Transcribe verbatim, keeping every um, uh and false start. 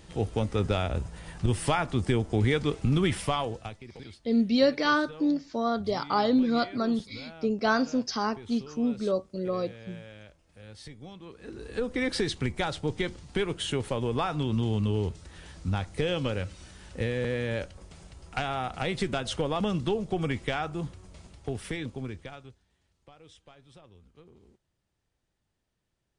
por conta da, do fato ter ocorrido no I F A O. Im Biergarten vor der Alm hört man den ganzen Tag die Kuhglocken läuten. Segundo, eu queria que você explicasse, porque pelo que o senhor falou lá no, no, no, na Câmara, é, a, a entidade escolar mandou um comunicado, ou fez um comunicado para os pais dos alunos.